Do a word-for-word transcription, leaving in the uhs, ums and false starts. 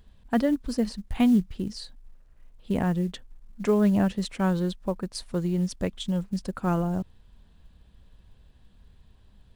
I don't possess a penny piece," he added, drawing out his trousers pockets for the inspection of Mister Carlyle.